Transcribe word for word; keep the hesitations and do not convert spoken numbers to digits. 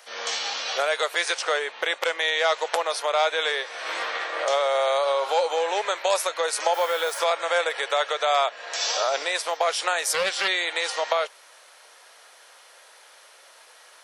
Na nekoj fizičkoj pripremi jako puno smo radili. Volumen posla koji smo obavili je stvarno veliki, tako da nismo baš najsvežiji, nismo baš